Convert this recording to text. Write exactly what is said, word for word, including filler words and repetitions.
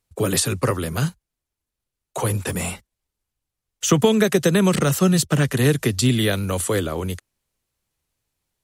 ¿Cuál es el problema? Cuénteme. Suponga que tenemos razones para creer que Gillian no fue la única.